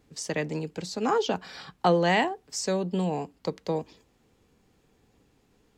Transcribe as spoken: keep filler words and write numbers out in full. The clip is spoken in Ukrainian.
всередині персонажа, але все одно, тобто